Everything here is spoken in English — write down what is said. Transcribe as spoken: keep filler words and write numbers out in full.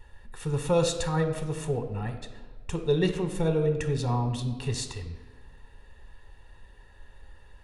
for the first time for the fortnight, took the little fellow into his arms and kissed him.